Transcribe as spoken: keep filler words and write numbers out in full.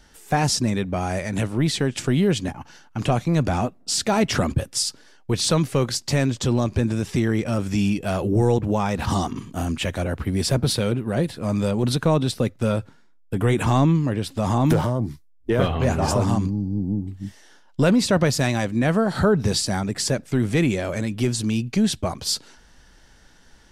fascinated by and have researched for years now. I'm talking about sky trumpets, which some folks tend to lump into the theory of the uh, worldwide hum. Um, check out our previous episode, right? On the, what is it called? Just like the the great hum, or just the hum? The hum. Yeah, the hum. yeah, just the hum. Let me start by saying I've never heard this sound except through video, and it gives me goosebumps.